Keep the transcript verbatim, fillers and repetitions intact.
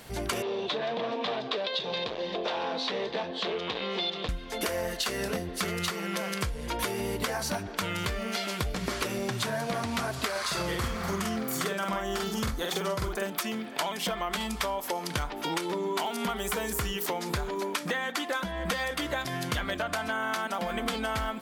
On shama minto from da, on mami sensi from da. Debi da, debi da, yame da da na na wani mina.